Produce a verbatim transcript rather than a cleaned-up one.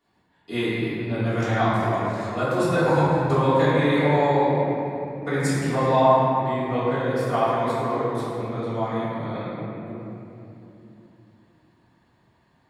i neveřejná aktiva. Letos jde o, do velké míry o princip kyvadla, kdy velké ztráty na výsledku jsou kompenzovány